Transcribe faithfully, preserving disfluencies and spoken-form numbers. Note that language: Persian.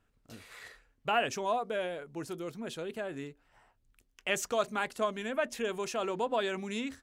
بله شما به بوروسیا دورتموند اشاره کردی. اسکات مکتامینه و ترور شالوبا بایر مونیخ